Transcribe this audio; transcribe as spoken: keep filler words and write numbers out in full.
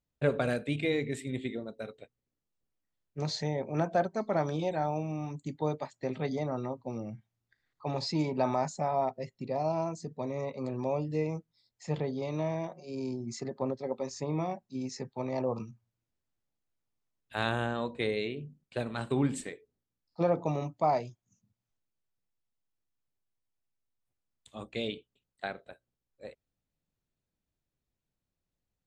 Pero para ti, ¿qué, qué significa una tarta? No sé, una tarta para mí era un tipo de pastel relleno, ¿no? Como, como si la masa estirada se pone en el molde, se rellena y se le pone otra capa encima y se pone al horno. Ah, ok. Claro, más dulce. Claro, como un pie. Ok, tarta. Eh,